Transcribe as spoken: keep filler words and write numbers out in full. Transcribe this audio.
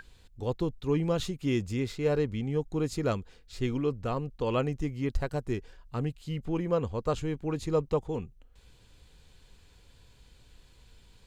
গত ত্রৈমাসিকে যে শেয়ারে বিনিয়োগ করেছিলাম সেগুলোর দাম তলানিতে গিয়ে ঠেকাতে আমি কী পরিমাণ হতাশ হয়ে পড়েছিলাম তখন!